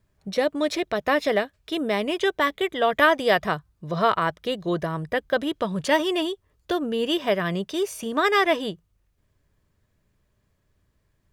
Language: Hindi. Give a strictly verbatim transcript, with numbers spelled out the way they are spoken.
जब मुझे पता चला कि मैंने जो पैकेट लौटा दिया था वह आपके गोदाम तक कभी पहुँचा ही नहीं तो मेरी हैरानी की सीमा न रही।